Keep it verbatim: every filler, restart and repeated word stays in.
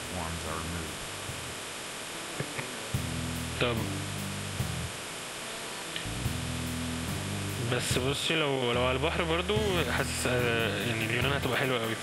forms are removed. طب بس بصي لو لو على البحر برضو حاسس يعني اليونان هتبقى حلوة قوي.